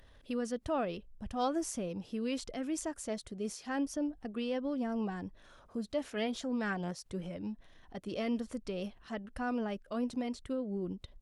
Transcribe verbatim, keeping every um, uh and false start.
He was a Tory, but all the same he wished every success to this handsome, agreeable young man, whose deferential manners to him, at the end of the day, had come like ointment to a wound.